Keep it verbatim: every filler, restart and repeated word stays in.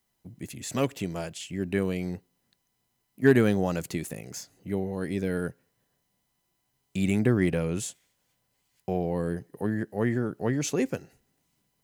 if you smoke too much, you're doing you're doing one of two things. You're either eating Doritos or or you're or you're or you're sleeping.